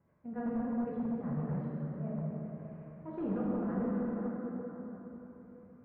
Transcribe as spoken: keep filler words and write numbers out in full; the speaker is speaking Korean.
생각을 해보는 게 좋지 않을까 싶은데 사실 이렇게 많은